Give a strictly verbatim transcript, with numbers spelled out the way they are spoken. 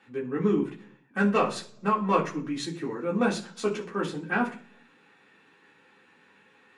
been removed, and thus not much would be secured unless such a person after